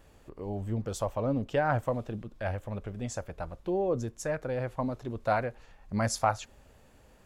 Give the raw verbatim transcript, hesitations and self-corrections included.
eu ouvi um pessoal falando que a reforma, tribu- a reforma da Previdência afetava todos, etcétera, e a reforma tributária é mais fácil.